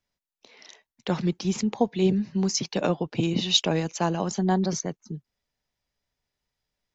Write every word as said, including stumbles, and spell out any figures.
Doch mit diesem Problem muss sich der europäische Steuerzahler auseinandersetzen.